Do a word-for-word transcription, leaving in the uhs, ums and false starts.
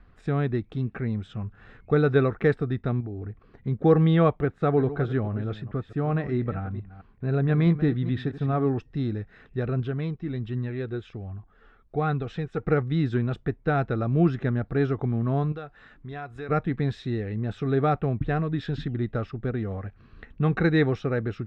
dei King Crimson, quella dell'orchestra di tamburi. In cuor mio apprezzavo l'occasione, la situazione e i brani. Nella mia mente vivisezionavo lo stile, gli arrangiamenti, l'ingegneria del suono. Quando, senza preavviso, inaspettata, la musica mi ha preso come un'onda, mi ha azzerato i pensieri, mi ha sollevato a un piano di sensibilità superiore. Non credevo sarebbe successo